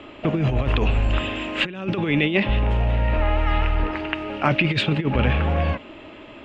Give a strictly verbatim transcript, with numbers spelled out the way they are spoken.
तो कोई होगा तो, फिलहाल तो कोई नहीं है, आपकी किस्मत के ऊपर है।